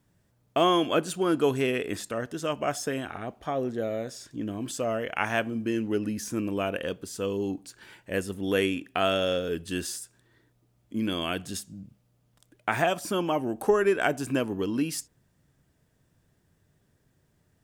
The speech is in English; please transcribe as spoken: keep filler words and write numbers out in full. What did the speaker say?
Um, I just want to go ahead and start this off by saying I apologize. You know, I'm sorry. I haven't been releasing a lot of episodes as of late. Uh, just, you know, I just, I have some I've recorded. I just never released.